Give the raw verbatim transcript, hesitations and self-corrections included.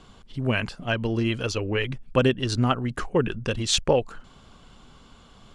He went, I believe, as a Whig, but it is not recorded that he spoke.